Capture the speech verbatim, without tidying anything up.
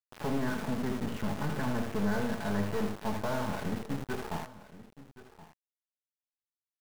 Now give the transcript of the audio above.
Première compétition internationale à laquelle prend part l'équipe de France.